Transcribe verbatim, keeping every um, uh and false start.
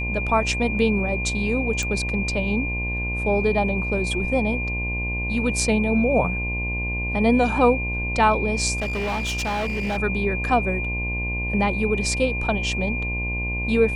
The parchment being read to you, which was contained, folded and enclosed within it, you would say no more, and in the hope, doubtless, that the lost child would never be recovered, and that you would escape punishment, you